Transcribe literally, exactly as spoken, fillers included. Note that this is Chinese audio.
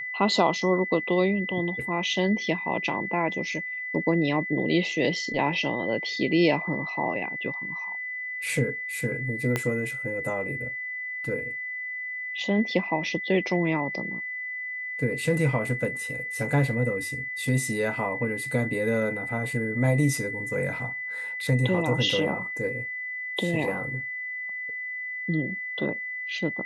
他小时候如果多运动的话，身体好，长大就是如果你要努力学习啊什么的，体力也很好呀，就很好。是是，你这个说的是很有道理的。对身体好是最重要的呢。对，身体好是本钱，想干什么都行，学习也好，或者是干别的，哪怕是卖力气的工作也好，身体好都对啊，很重要。是啊，对，是对啊，这样的。嗯，对，是的。